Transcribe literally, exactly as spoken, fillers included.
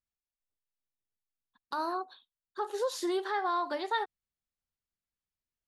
啊，他不是实力派吗？我感觉他